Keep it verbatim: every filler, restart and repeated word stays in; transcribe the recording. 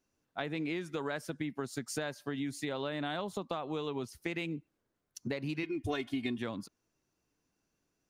I think, is the recipe for success for U C L A. And I also thought, Will, it was fitting that he didn't play Keegan Jones.